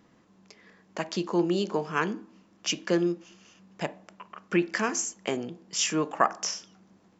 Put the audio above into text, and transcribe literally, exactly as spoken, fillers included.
Takikomi Gohan Chicken Paprikas and Sauerkraut